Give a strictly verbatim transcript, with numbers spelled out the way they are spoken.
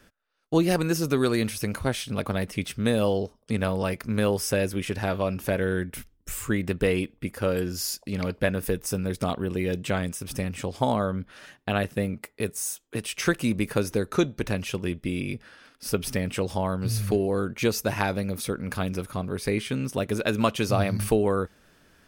Well, yeah, I mean, this is the really interesting question. Like when I teach Mill, you know, like Mill says we should have unfettered free debate because, you know, it benefits and there's not really a giant substantial harm. And I think it's it's tricky because there could potentially be substantial harms mm-hmm. for just the having of certain kinds of conversations. Like as, as much as mm-hmm. I am for